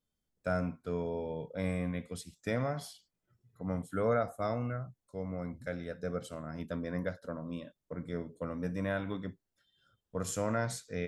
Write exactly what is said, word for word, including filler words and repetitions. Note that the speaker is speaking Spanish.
tanto en ecosistemas como en flora, fauna, como en calidad de personas y también en gastronomía, porque Colombia tiene algo que por zonas eh,